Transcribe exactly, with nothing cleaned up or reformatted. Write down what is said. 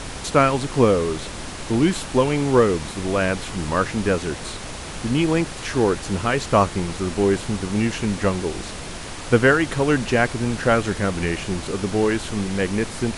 Styles of clothes. The loose flowing robes of the lads from the Martian deserts. The knee-length shorts and high stockings of the boys from the Venusian jungles. The vari-colored jacket and trouser combinations of the boys from the magnificent